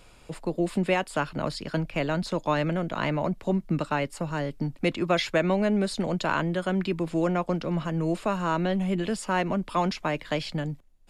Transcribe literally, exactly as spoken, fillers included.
aufgerufen, Wertsachen aus ihren Kellern zu räumen und Eimer und Pumpen bereitzuhalten. Mit Überschwemmungen müssen unter anderem die Bewohner rund um Hannover, Hameln, Hildesheim und Braunschweig rechnen.